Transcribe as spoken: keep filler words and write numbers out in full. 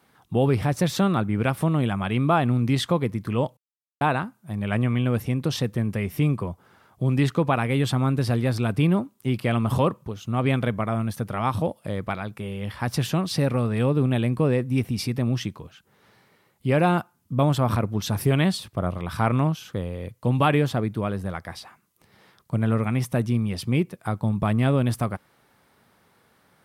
Bobby Hutcherson al vibráfono y la marimba en un disco que tituló Cara en el año mil novecientos setenta y cinco. Un disco para aquellos amantes al jazz latino y que a lo mejor pues, no habían reparado en este trabajo, eh, para el que Hutcherson se rodeó de un elenco de diecisiete músicos. Y ahora vamos a bajar pulsaciones para relajarnos eh, con varios habituales de la casa. Con el organista Jimmy Smith, acompañado en esta ocasión